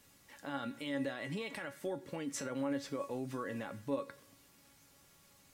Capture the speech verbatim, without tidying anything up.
Um, and, uh, and he had kind of four points that I wanted to go over in that book.